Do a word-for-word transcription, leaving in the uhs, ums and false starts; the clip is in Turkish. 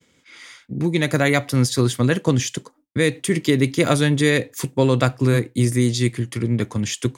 Bugüne kadar yaptığınız çalışmaları konuştuk ve Türkiye'deki az önce futbol odaklı izleyici kültürünü de konuştuk.